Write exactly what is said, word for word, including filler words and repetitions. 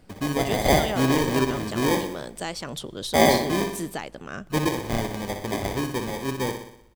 我觉得最重要的就是刚刚讲的，你们在相处的时候是自在的吗？